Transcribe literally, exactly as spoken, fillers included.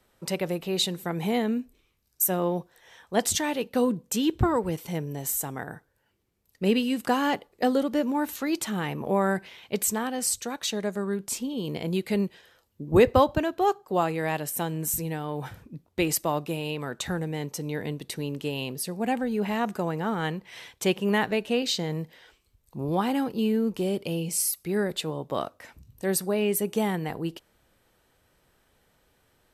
take a vacation from him. So let's try to go deeper with him this summer. Maybe you've got a little bit more free time, or it's not as structured of a routine, and you can whip open a book while you're at a son's, you know, baseball game or tournament and you're in between games or whatever you have going on, taking that vacation. Why don't you get a spiritual book? There's ways, again, that we can